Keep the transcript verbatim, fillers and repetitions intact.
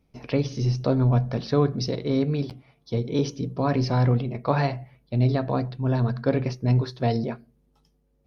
Reissises toimuvatel sõudmise E M-il jäid Eesti paarisajaruline kahe- ja neljapaat mõlemad kõrgest mängust välja.